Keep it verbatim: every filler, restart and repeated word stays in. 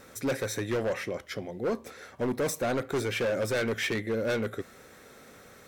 letesz egy javaslatcsomagot, amit aztán a közös az elnökség, elnökök